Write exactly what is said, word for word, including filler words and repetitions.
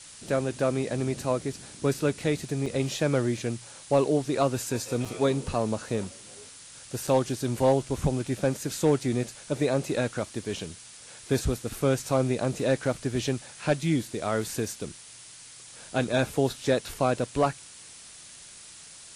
down the dummy enemy target was located in the Ain Shema region, while all the other systems were in Palmachim. The soldiers involved were from the defensive sword unit of the anti-aircraft division. This was the first time the anti-aircraft division had used the Arrow system. An Air Force jet fired a black